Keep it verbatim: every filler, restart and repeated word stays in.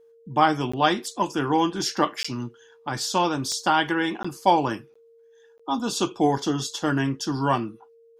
By the light of their own destruction, I saw them staggering and falling, and the supporters turning to run.